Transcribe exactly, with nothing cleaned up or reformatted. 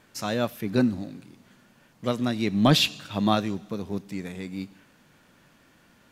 साया फिगन होंगी, वरना ये मश्क हमारे ऊपर होती रहेगी।